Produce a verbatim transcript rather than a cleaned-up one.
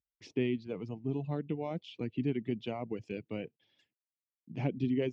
stage that was a little hard to watch, like, he did a good job with it, but how did you guys